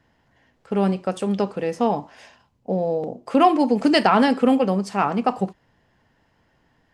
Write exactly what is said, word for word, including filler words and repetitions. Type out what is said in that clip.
그러니까 좀 더 그래서, 어, 그런 부분. 근데 나는 그런 걸 너무 잘 아니까 걱,